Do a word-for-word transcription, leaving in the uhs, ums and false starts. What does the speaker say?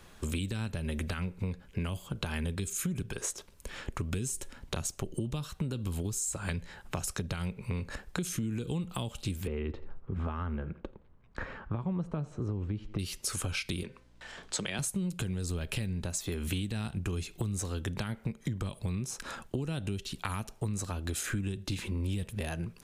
weder deine Gedanken noch deine Gefühle bist. Du bist das beobachtende Bewusstsein, was Gedanken, Gefühle und auch die Welt wahrnimmt. Warum ist das so wichtig zu verstehen? Zum Ersten können wir so erkennen, dass wir weder durch unsere Gedanken über uns oder durch die Art unserer Gefühle definiert werden.